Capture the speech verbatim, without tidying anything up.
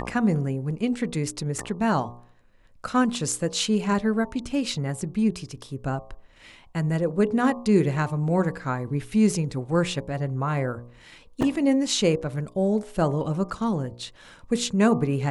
comingly when introduced to Mister Bell, conscious that she had her reputation as a beauty to keep up, and that it would not do to have a Mordecai refusing to worship and admire, even in the shape of an old fellow of a college, which nobody had